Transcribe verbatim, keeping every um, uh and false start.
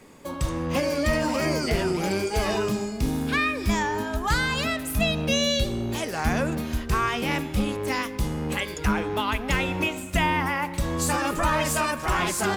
Hello, hello, hello. Hello, I am Cindy. Hello, I am Peter. Hello, my name is Zach. Surprise, surprise, surprise.